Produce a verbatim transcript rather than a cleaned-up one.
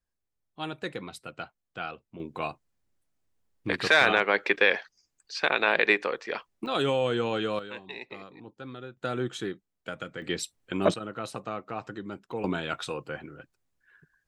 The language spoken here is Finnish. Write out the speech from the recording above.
aina tekemässä tätä täällä munkaan. Eikö sä enää kaikki tee? Sä enää editoit ja... No joo, joo, joo, joo mutta, mutta en mä nyt täällä yksi tätä tekisi. En olisi ainakaan sata kaksikymmentäkolme jaksoa tehnyt.